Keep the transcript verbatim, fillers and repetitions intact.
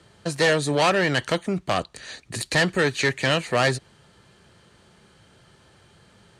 As there is water in a cooking pot, the temperature cannot rise.